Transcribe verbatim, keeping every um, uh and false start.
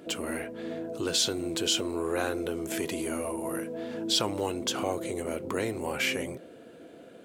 or listen to some random video or someone talking about brainwashing,